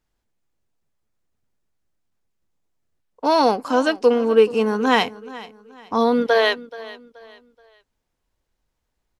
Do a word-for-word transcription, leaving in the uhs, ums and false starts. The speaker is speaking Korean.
어, 갈색 동물이기는 해. 아, 근데